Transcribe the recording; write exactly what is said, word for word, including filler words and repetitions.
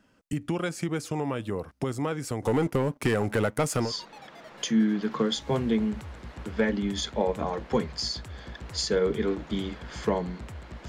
y tú recibes uno mayor, pues Madison comentó que aunque la casa no... to the corresponding values of our points. So it'll be from